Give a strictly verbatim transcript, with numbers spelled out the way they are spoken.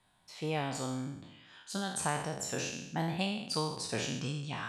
Ist eher so, ein, so eine Zeit dazwischen. Man hängt so zwischen den Jahren.